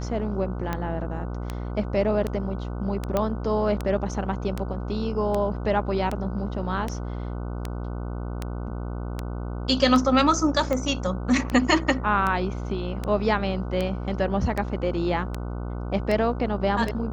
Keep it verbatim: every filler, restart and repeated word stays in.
ser un buen plan, la verdad. Espero verte muy, muy pronto, espero pasar más tiempo contigo, espero apoyarnos mucho más. Y que nos tomemos un cafecito. Ay, sí, obviamente, en tu hermosa cafetería. Espero que nos veamos ah. muy